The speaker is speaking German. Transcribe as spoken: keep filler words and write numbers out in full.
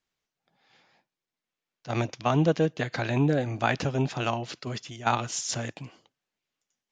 Damit wanderte der Kalender im weiteren Verlauf durch die Jahreszeiten.